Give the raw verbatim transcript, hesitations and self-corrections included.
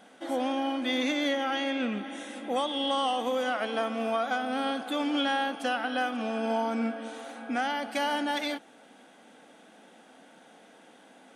به علم والله يعلم وأنتم لا تعلمون. ما كان